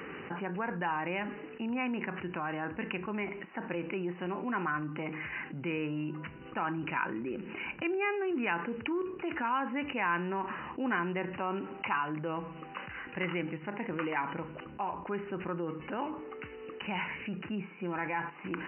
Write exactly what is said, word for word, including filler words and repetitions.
a guardare i miei make up tutorial, perché come saprete io sono un amante dei toni caldi e mi hanno inviato tutte cose che hanno un undertone caldo. Per esempio, aspetta che ve le apro, ho questo prodotto che è fichissimo ragazzi,